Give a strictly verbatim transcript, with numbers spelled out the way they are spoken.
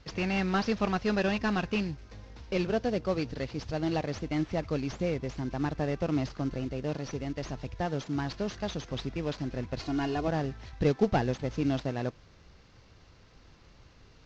Tiene más información Verónica Martín. El brote de COVID registrado en la residencia Colisée de Santa Marta de Tormes, con treinta y dos residentes afectados, más dos casos positivos entre el personal laboral, preocupa a los vecinos de la localidad.